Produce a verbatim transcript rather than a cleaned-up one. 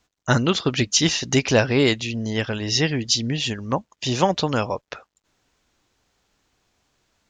Un autre objectif déclaré est d'unir les érudits musulmans vivant en Europe.